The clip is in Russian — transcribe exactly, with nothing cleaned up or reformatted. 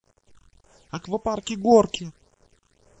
аквапарк и горки